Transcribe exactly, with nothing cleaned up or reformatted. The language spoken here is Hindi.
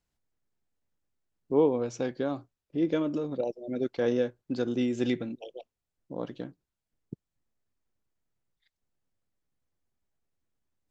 ओ वैसा है क्या? ठीक है, मतलब राजमा में तो क्या ही है, जल्दी इजीली बन जाएगा। और क्या।